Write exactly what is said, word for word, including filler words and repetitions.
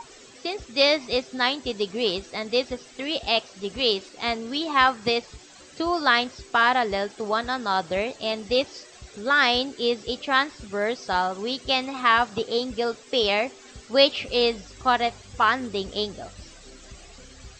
Since this is ninety degrees and this is three x degrees, and we have these two lines parallel to one another, and this line is a transversal, we can have the angle pair, which is corresponding angles.